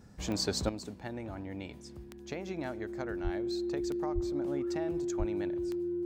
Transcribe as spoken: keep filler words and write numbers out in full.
systems depending on your needs. Changing out your cutter knives takes approximately ten to twenty minutes.